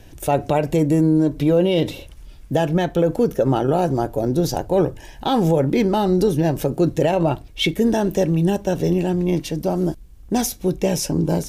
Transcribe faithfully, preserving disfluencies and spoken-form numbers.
fac parte din pionieri. Dar mi-a plăcut că m-a luat, m-a condus acolo. Am vorbit, m-am dus, mi-am făcut treaba. Și când am terminat, a venit la mine, ce doamnă, n-ați putea să-mi dați